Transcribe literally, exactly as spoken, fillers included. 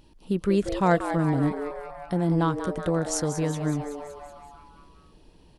He breathed hard for a minute, and then knocked at the door of Silvio's room.